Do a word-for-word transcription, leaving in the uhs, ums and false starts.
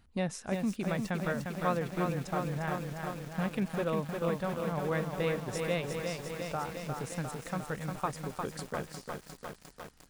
Yes, I yes, can keep I my can temper. temper. Father's brother taught me that. And I can fiddle, though I don't know where the bay of Biscay is. Thought with a sense of comfort impossible to express.